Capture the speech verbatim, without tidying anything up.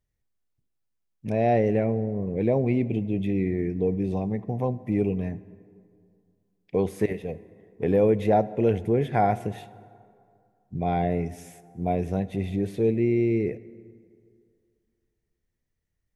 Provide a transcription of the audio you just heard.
É, ele é um, ele é um híbrido de lobisomem com vampiro, né? Ou seja, ele é odiado pelas duas raças, mas, mas antes disso ele